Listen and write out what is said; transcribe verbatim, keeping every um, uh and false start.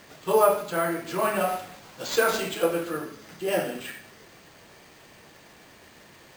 pull out the target, join up, assess each other for damage,